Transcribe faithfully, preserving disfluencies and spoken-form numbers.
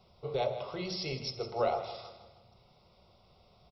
that precedes the breath.